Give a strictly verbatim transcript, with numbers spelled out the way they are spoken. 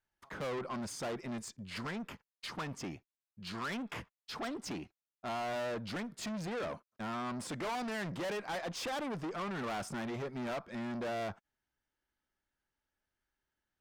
code on the site, and it's drink twenty. drink twenty. Uh, drink twenty. Um, so go on there and get it. I, I chatted with the owner last night. He hit me up, and uh,